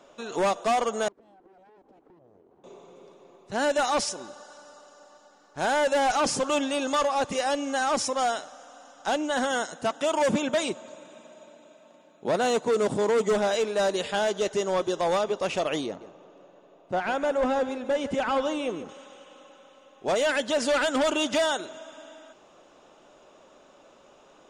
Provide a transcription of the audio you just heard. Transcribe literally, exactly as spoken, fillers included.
وقرن. هذا أصل هذا أصل للمرأة، أن أصل أنها تقر في البيت ولا يكون خروجها إلا لحاجة وبضوابط شرعية، فعملها بالبيت عظيم ويعجز عنه الرجال.